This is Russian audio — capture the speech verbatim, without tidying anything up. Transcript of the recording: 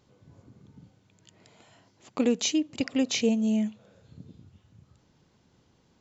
включи приключения